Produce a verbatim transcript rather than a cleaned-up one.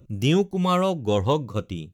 দিওঁ কুমাৰক গঢ়ক ঘটী